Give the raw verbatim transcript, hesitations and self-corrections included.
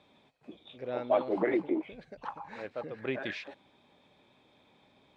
Grande. Ho fatto British. Hai fatto British.